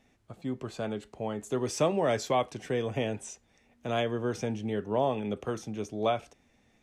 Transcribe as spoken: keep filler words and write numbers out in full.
a few percentage points. There was somewhere I swapped to Trey Lance and I reverse engineered wrong and the person just left